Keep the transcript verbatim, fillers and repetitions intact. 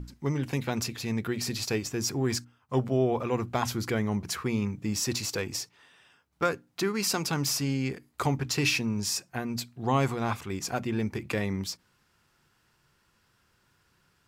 When we think of antiquity in the Greek city-states, there's always a war, a lot of battles going on between these city-states. But do we sometimes see competitions and rival athletes at the Olympic Games?